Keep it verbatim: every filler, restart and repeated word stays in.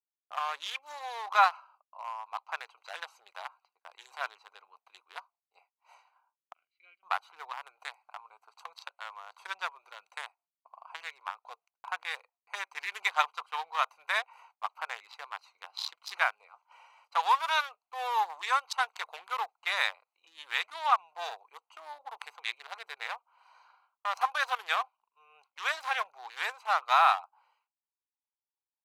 어 이 부가 어 막판에 좀 잘렸습니다. 제가 인사를 제대로 못 드리고요. 예. 시간을 좀 맞추려고 하는데 아무래도 청취자 아 뭐야 출연자분들한테 어 할 얘기 마음껏 하게 해 드리는 게 가급적 좋은 것 같은데 막판에 이게 시간 맞추기가 쉽지가 않네요. 자, 오늘은 또 우연찮게 공교롭게 이 외교 안보 요쪽으로 계속 얘기를 하게 되네요. 어 삼 부에서는요. 음 유엔 사령부 유엔사가